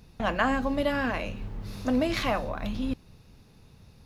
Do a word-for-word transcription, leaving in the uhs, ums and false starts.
หน้าก็ไม่ได้มันไม่แข็งอ่ะที่